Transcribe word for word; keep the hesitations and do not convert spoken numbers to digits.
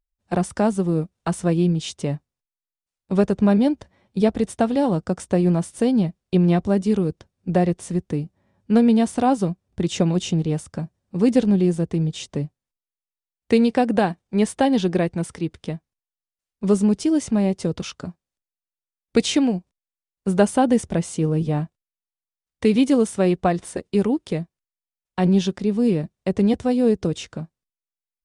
Рассказываю о своей мечте. В этот момент я представляла, как стою на сцене, и мне аплодируют, дарят цветы, но меня сразу, причем очень резко, выдернули из этой мечты. «Ты никогда не станешь играть на скрипке!» Возмутилась моя тетушка. «Почему?» С досадой спросила я. «Ты видела свои пальцы и руки? Они же кривые, это не твое и точка».